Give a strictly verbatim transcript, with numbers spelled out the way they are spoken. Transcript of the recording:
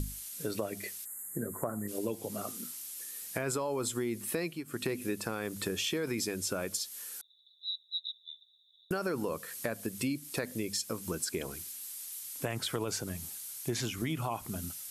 is like, you know, climbing a local mountain. As always, Reed, thank you for taking the time to share these insights. Another look at the deep techniques of blitzscaling. Thanks for listening. This is Reed Hoffman